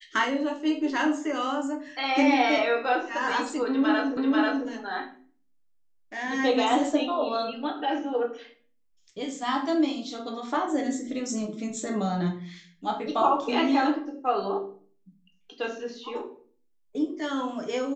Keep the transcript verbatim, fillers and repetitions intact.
Aí eu já fico já ansiosa, porque não tem É, eu gosto a, a também, tipo, de segunda mara- de turma. maratonar, de Ai, vai pegar ser assim, boa. uma atrás do outro. Exatamente, é o que eu vou fazer nesse friozinho de fim de semana. Uma E qual que é aquela pipoquinha. que tu falou, que tu assistiu? Então, eu